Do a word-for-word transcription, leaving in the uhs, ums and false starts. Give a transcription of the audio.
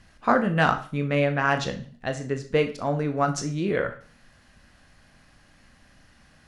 Hard enough, you may imagine, as it is baked only once a year.